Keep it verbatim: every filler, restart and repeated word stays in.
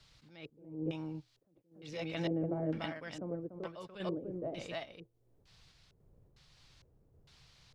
making music in an environment where someone would openly say